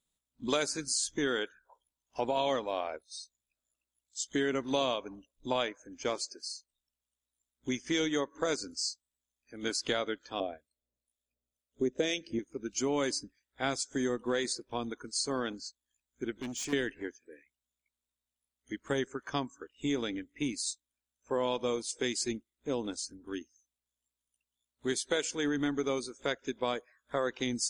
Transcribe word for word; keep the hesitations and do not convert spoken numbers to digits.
Blessed Spirit of our lives, Spirit of love and life and justice, we feel your presence in this gathered time. We thank you for the joys and ask for your grace upon the concerns that have been shared here today. We pray for comfort, healing, and peace for all those facing illness and grief. We especially remember those affected by Hurricane